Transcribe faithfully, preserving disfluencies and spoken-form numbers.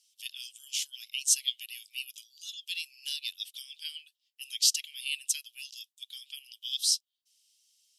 real short, like eight second video of me with a little bitty nugget of compound and like sticking my hand inside the wheel to put compound on the buffs.